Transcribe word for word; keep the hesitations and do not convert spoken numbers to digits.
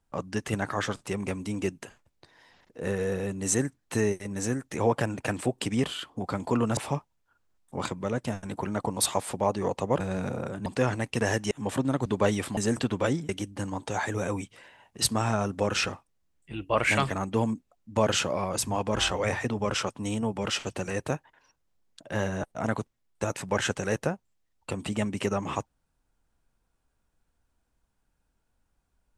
قضيت هناك عشر ايام جامدين جدا. آه نزلت نزلت هو كان كان فوق كبير وكان كله ناسفها، واخد بالك؟ يعني كلنا كنا اصحاب في بعض يعتبر. آه المنطقه هناك كده هاديه، المفروض ان انا كنت دبي في نزلت دبي جدا، منطقه حلوه قوي اسمها البرشا. يعني البرشا. كان عندهم برشا، اه اسمها برشا واحد وبرشا اتنين وبرشا تلاتة. آه انا كنت قاعد في برشا تلاتة. كان في جنبي كده محطة